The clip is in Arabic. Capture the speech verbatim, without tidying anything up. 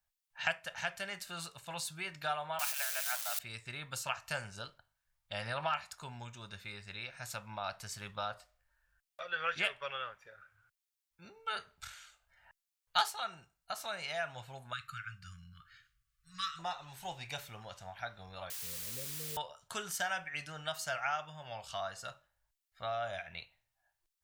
حتى حتى نيد فور سبيد قالوا ما راح نعلن عنها في ثري بس راح تنزل يعني ما راح تكون موجودة في ثري حسب ما التسريبات. أنا مرجع بانانات يا أصلا أصلا إيه المفروض ما يكون عندهم ما ما المفروض يقفلوا المؤتمر حقهم ويراجعون لأنه كل سنة بعيدون نفس ألعابهم الخايسة فيعني